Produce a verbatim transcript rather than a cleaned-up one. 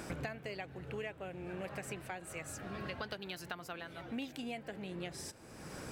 importante de la cultura con nuestras infancias. ¿De cuántos niños estamos hablando? mil quinientos niños.